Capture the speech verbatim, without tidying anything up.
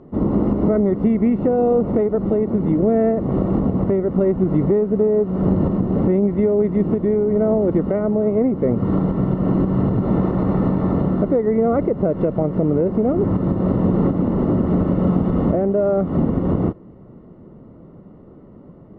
From your T V shows, favorite places you went, favorite places you visited, things you always used to do, you know, with your family, anything. I figure, you know, I could touch up on some of this, you know? And, uh...